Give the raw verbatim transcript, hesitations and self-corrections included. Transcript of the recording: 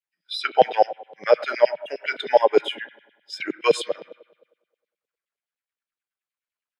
Cependant, maintenant complètement abattu, c'est le bosseman.